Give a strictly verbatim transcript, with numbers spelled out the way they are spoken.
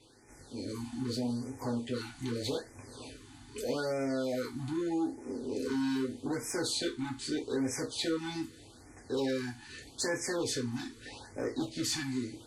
bizony kąta illetve bu resepsiyonun çerçevesinde ikisini